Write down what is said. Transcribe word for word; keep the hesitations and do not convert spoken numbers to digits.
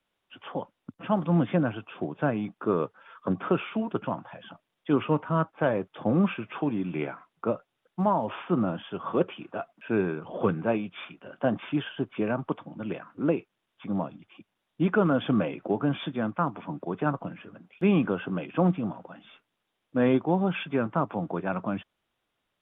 是错的。川普总统现在是处在一个很特殊的状态上，就是说他在同时处理两个貌似呢是合体的，是混在一起的，但其实是截然不同的两类经贸议题。一个呢是美国跟世界上大部分国家的关税问题，另一个是美中经贸关系。美国和世界上大部分国家的关税